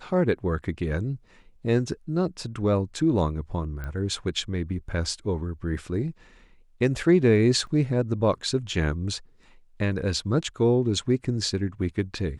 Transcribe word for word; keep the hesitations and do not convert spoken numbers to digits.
hard at work again, and not to dwell too long upon matters which may be passed over briefly, in three days we had the box of gems, and as much gold as we considered we could take.